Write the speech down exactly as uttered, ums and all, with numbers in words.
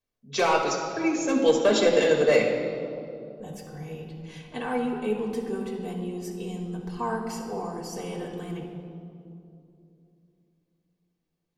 job is pretty simple, especially at the end of the day. That's great. And are you able to go to venues in the parks or, say, at Atlantic